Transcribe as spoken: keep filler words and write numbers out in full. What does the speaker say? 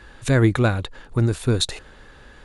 very glad when the first